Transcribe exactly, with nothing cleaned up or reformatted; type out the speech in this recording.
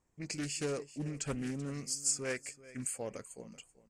Öffentlicher Unternehmenszweck im Vordergrund.